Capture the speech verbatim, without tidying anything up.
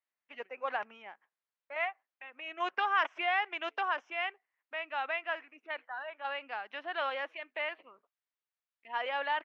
que yo tengo la mía. ¿Eh? Eh, Minutos a cien, minutos a cien. Venga, venga, Griselda, venga, venga. Yo se lo doy a cien pesos. Deja de hablar.